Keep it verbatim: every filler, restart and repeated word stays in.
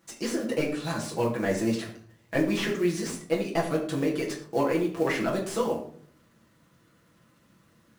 It isn't a class organization, and we should resist any effort to make it, or any portion of it, so.